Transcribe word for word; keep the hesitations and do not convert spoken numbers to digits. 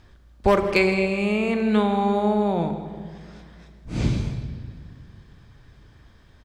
¿Por qué no?